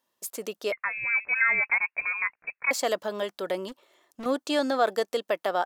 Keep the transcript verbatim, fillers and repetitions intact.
സ്ഥിതിക്ക് ചിത്രശലഭങ്ങൾ തുടങ്ങി നൂറ്റിയൊന്ന് വർഗ്ഗത്തിൽപ്പെട്ടവ